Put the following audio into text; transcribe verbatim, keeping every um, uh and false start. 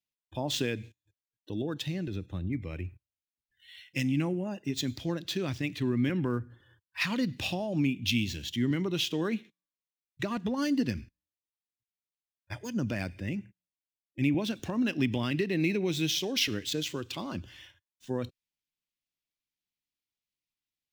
Paul said, the Lord's hand is upon you, buddy. And you know what? It's important, too, I think, to remember, how did Paul meet Jesus? Do you remember the story? God blinded him. That wasn't a bad thing. And he wasn't permanently blinded, and neither was this sorcerer. It says for a time. For a